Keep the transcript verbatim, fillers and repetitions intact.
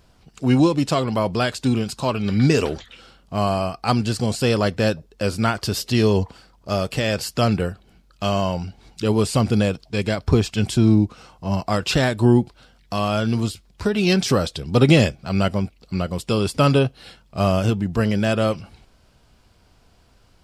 we will be talking about black students caught in the middle. Uh, I'm just going to say it like that as not to steal uh, Cad's thunder. Um, there was something that, that got pushed into uh, our chat group, uh, and it was pretty interesting. But again, I'm not going I'm not going to steal his thunder. Uh, he'll be bringing that up